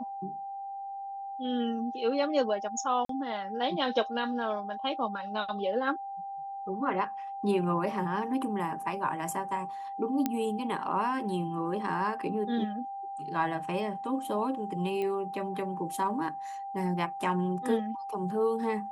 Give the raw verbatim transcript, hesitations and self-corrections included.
Ừm, kiểu giống như vợ chồng son mà, lấy nhau chục năm rồi mình thấy còn mặn nồng dữ lắm. Đúng rồi đó. Nhiều người hả, nói chung là phải gọi là sao ta, đúng cái duyên cái nợ. Nhiều người hả kiểu như Ừm, gọi là phải là tốt số trong tình yêu, trong trong cuộc sống á, là gặp chồng cưng, ừm. chồng thương ha.